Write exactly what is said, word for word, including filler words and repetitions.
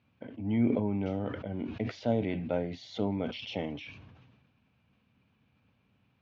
new owner and excited by so much change.